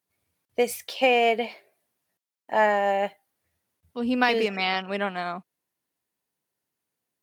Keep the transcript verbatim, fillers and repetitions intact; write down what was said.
this kid. Uh, well, he might be a man. We don't know.